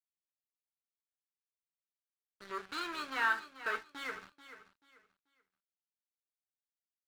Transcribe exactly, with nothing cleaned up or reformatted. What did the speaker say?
Люби меня таким.